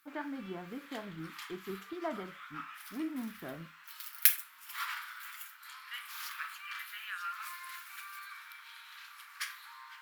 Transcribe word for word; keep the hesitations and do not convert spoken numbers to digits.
intermédiaire desservi était Philadelphie, Wilmington.